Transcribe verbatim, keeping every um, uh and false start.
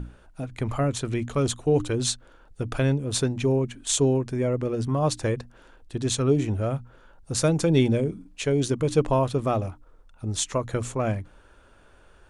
At comparatively close quarters, the pennant of Saint George soared to the Arabella's masthead. To disillusion her, the Santo Nino chose the better part of valour and struck her flag.